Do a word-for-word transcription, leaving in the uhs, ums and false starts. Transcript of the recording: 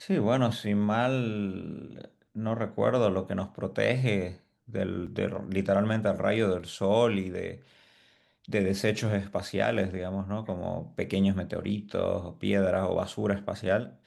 Sí, bueno, si mal no recuerdo, lo que nos protege del, de literalmente el rayo del sol y de, de desechos espaciales, digamos, ¿no? Como pequeños meteoritos o piedras o basura espacial.